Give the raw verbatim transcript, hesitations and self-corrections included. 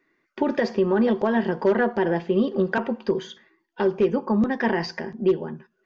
Pur testimoni el qual es recorre per definir un cap obtús: el té dur com una carrasca, diuen.